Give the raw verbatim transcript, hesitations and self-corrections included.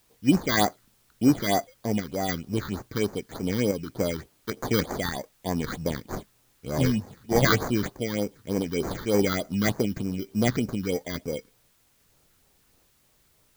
we thought, we thought, oh my God, this is perfect scenario because it clips out on this bench. Right? Mm. We'll have to this point, and then it goes straight up. Nothing can, nothing can go up it.